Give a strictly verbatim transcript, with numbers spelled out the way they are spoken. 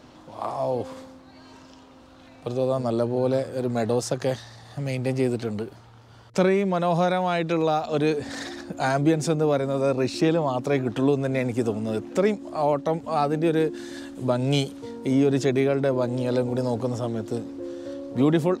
വാവ്, ഇപ്പോഴത്തെ നല്ലപോലെ ഒരു മെഡോസൊക്കെ മെയിൻറ്റെയിൻ ചെയ്തിട്ടുണ്ട്. ഇത്രയും മനോഹരമായിട്ടുള്ള ഒരു ആംബിയൻസ് എന്ന് പറയുന്നത് റഷ്യയിൽ മാത്രമേ കിട്ടുള്ളൂ എന്ന് തന്നെ എനിക്ക് തോന്നുന്നത്. ഇത്രയും ഓട്ടം, അതിൻ്റെ ഒരു ഭംഗി, ഈ ഒരു ചെടികളുടെ ഭംഗി എല്ലാം കൂടി നോക്കുന്ന സമയത്ത് ബ്യൂട്ടിഫുൾ.